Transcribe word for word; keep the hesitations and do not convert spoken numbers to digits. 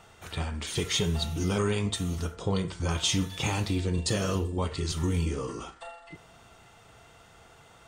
And fiction is blurring to the point that you can't even tell what is real.